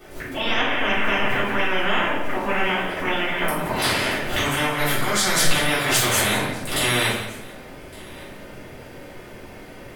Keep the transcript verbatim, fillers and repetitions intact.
Το βιογραφικό σας, κυρία Χριστόφη, και